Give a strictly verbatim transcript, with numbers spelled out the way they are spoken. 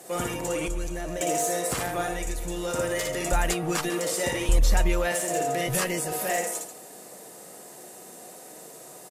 Funny boy, you was not making sense. Have my niggas pull up that big body with the machete and chop your ass in the bitch. That is a fact.